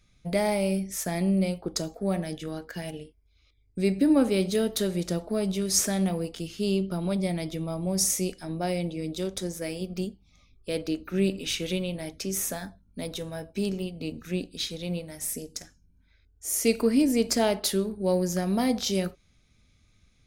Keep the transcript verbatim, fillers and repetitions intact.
Baadaye saa nne kutakuwa na jua kali. Vipimo vya joto vitakuwa juu sana wiki hii pamoja na Jumamosi ambayo ndiyo joto zaidi ya degree ishirini na tisa na Jumapili degree ishirini na sita. Siku hizi tatu wauza maji ya